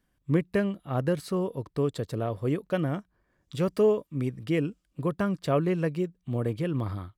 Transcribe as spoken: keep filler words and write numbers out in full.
ᱢᱤᱫᱴᱟᱝ ᱟᱫᱚᱨᱥᱚ ᱚᱠᱛᱚ ᱪᱟᱪᱞᱟᱣ ᱦᱳᱭᱳᱜ ᱠᱟᱱᱟ ᱡᱷᱚᱛᱚ ᱢᱤᱫᱜᱮᱞ ᱜᱚᱴᱟᱝ ᱪᱟᱣᱞᱮ ᱞᱟᱹᱜᱤᱫ ᱢᱚᱲᱮᱜᱮᱞ ᱢᱟᱦᱟ ᱾